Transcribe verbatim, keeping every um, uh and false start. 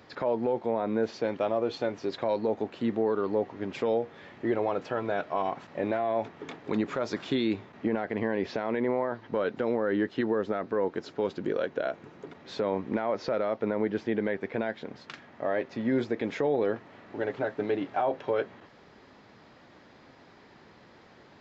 It's called local on this synth. On other synths it's called local keyboard or local control. You're going to want to turn that off. And now when you press a key, you're not going to hear any sound anymore, but don't worry, your keyboard's not broke. It's supposed to be like that. So now it's set up, and then we just need to make the connections. Alright, to use the controller, we're going to connect the MIDI output